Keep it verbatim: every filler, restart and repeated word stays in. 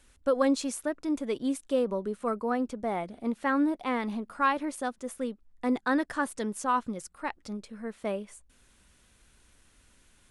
But when she slipped into the east gable before going to bed and found that Anne had cried herself to sleep, an unaccustomed softness crept into her face.